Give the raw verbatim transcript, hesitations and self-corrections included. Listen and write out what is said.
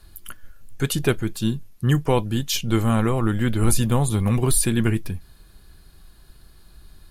Petit à petit, Newport Beach devint alors le lieu de résidence de nombreuses célébrités.